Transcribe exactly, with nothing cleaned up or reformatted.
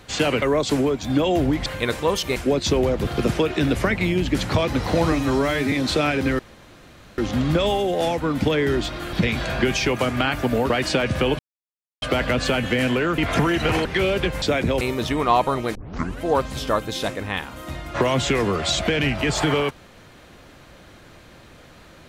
Seven. Russell Woods, no weeks in a close game whatsoever. With the foot in the Frankie Hughes gets caught in the corner on the right-hand side, and there, there's no Auburn players paint. Good show by McLemore. Right side Phillips. Back outside Van Leer. Three middle good. Side help. Mizzou and Auburn went fourth to start the second half. Crossover. Spinning. Gets to the